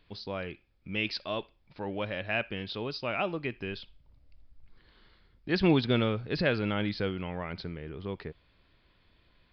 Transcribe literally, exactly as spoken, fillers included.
almost like makes up for what had happened. So it's like, I look at this. This movie's gonna, it has a ninety-seven on Rotten Tomatoes. Okay.